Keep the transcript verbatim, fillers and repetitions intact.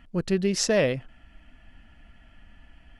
What did he say?